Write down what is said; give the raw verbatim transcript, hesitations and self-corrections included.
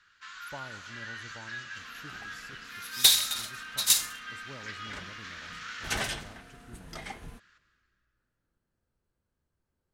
Five medals of honor and fifty-six distinguished service crosses, as well as many other medals, are awarded out to crewmen.